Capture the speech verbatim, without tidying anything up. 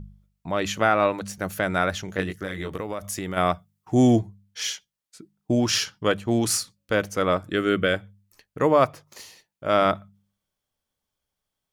ma is vállalom, hogy szerintem fennállásunk egyik legjobb rovat címe a hús, hús vagy húsz perccel a jövőbe rovat. Uh,